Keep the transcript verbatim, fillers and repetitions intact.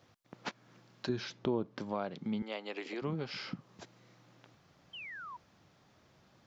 Ты что, тварь, меня нервируешь?